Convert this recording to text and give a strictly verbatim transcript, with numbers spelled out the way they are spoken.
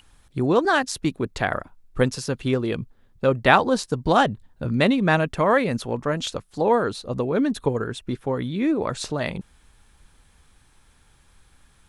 You will not speak with Tara, Princess of Helium, though doubtless the blood of many Manatorians will drench the floors of the women's quarters before you are slain."